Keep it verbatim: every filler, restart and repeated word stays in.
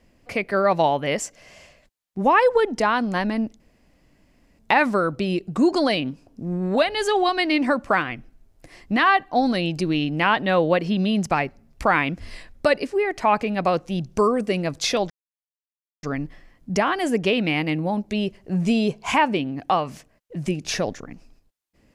kicker of all this. Why would Don Lemon ever be Googling when is a woman in her prime? Not only do we not know what he means by prime, but if we are talking about the birthing of children, Don is a gay man and won't be the having of the children.